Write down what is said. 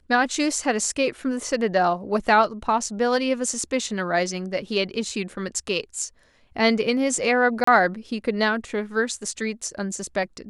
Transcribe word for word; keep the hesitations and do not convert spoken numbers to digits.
Malchus had escaped from the citadel without the possibility of a suspicion arising that he had issued from its gates, and in his Arab garb he could now traverse the streets unsuspected.